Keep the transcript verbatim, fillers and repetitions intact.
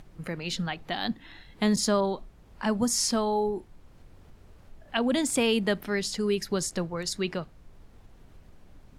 information like that. And so I was so, I wouldn't say the first two weeks was the worst week of